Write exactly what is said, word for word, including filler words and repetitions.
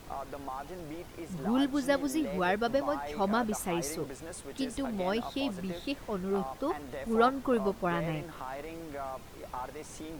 ভুল বুজাবুজি হোৱাৰ বাবে মই ক্ষমা বিচাৰিছোঁ, কিন্তু মই সেই বিশেষ অনুৰোধটো পূৰণ কৰিব পৰা নাই।